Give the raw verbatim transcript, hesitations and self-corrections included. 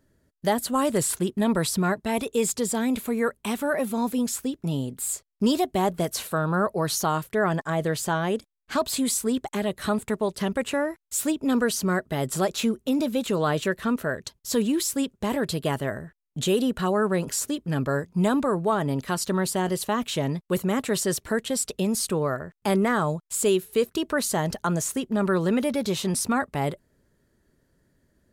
That's why the Sleep Number Smart Bed is designed for your ever-evolving sleep needs. Need a bed that's firmer or softer on either side? Helps you sleep at a comfortable temperature? Sleep Number Smart Beds let you individualize your comfort, so you sleep better together. J D Power ranks Sleep Number number one in customer satisfaction with mattresses purchased in-store. And now, save fifty percent on the Sleep Number Limited Edition Smart Bed